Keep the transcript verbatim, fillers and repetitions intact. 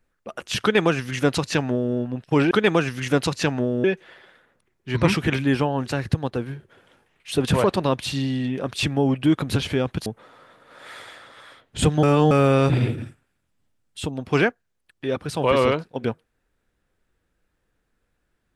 Bah, tu connais, moi, vu que je viens de sortir mon, mon projet. Tu connais, moi, vu que je viens de sortir mon. Je vais pas Mhm. choquer les gens directement, t'as vu? Ça veut dire faut Ouais. attendre un petit, un petit mois ou deux, comme ça je fais un peu de- sur mon, euh, sur mon projet. Et après ça, on Ouais, fait ça ouais. en bien.